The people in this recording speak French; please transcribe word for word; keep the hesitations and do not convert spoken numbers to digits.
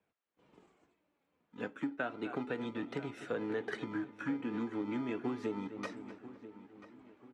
La plupart des compagnies de téléphone n'attribuent plus de nouveaux numéros Zénith.